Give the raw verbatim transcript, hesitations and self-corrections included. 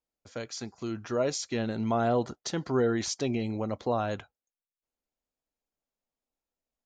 Side effects include dry skin and mild, temporary stinging when applied.